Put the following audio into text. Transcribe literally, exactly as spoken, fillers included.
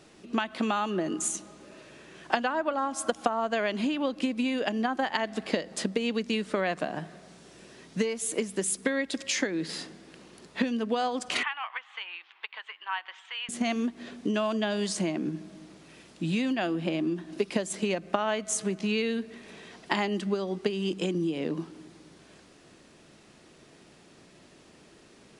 my commandments. And I will ask the Father, and he will give you another advocate to be with you forever. This is the Spirit of truth, whom the world cannot receive because it neither sees him nor knows him. You know him because he abides with you and will be in you.